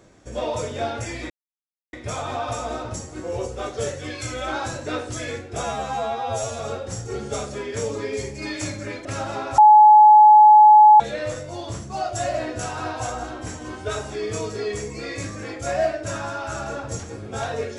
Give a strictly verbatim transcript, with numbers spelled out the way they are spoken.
Moja rika, ostaje tira da svita, zasijuli i pripra. Je uspodena, zasijuli i pripena, najljepša